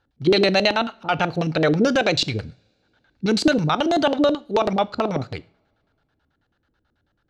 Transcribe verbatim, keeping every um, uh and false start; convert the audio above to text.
गेलेनाया आधा घन्टायावनो जागायसिगोन। नोंसोर मानो दाबो वार्म आप खालामाखै?